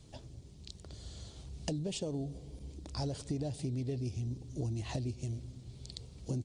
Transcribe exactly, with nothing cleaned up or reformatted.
البشر على اختلاف مللهم ونحلهم